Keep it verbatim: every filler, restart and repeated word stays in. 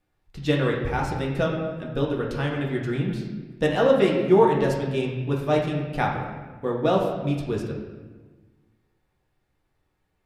To generate passive income and build the retirement of your dreams? Then elevate your investment game with Viking Capital, where wealth meets wisdom.